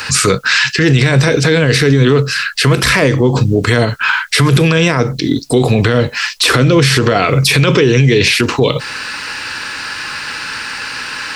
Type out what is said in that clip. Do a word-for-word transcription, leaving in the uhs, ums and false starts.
次，就是你看他他刚开始设定的说什么泰国恐怖片，什么东南亚国恐怖片，全都失败了，全都被人给识破了。